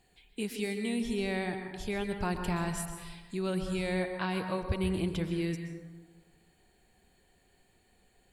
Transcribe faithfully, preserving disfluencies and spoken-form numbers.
If you're new here, here on the podcast, you will hear eye-opening interviews